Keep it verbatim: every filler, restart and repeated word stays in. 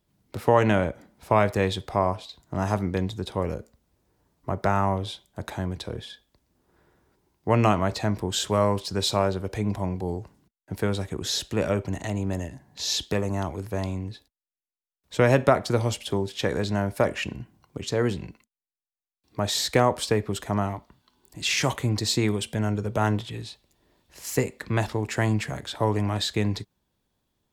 Before I know it, five days have passed and I haven't been to the toilet. My bowels are comatose. One night my temple swells to the size of a ping pong ball and feels like it will split open at any minute, spilling out with veins. So I head back to the hospital to check there's no infection, which there isn't. My scalp staples come out. It's shocking to see what's been under the bandages. Thick metal train tracks holding my skin together.